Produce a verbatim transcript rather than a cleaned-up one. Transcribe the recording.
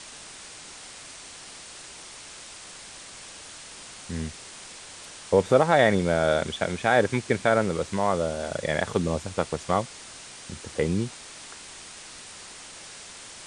مم. هو بصراحة يعني ما مش ع- مش عارف، ممكن فعلا ابقى اسمعه على يعني اخد بنصيحتك واسمعه. انت فاهمني.